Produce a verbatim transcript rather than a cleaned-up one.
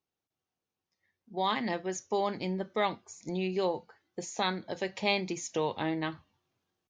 Weiner was born in the Bronx, New York, the son of a candy store owner.